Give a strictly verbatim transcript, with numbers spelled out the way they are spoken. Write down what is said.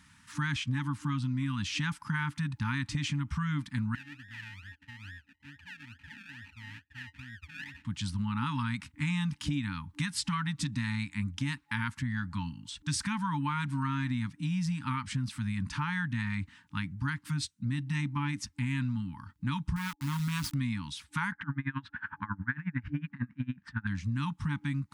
Fresh, never frozen meal is chef crafted, dietitian approved, and ready to go, which is the one I like, and keto. Get started today and get after your goals. Discover a wide variety of easy options for the entire day, like breakfast, midday bites, and more. No prep, no mess meals. Factor meals are ready to heat and eat, so there's no prepping,